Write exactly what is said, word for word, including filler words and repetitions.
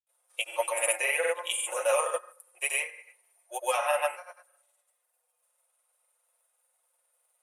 encomendero y fundador de Huamanga.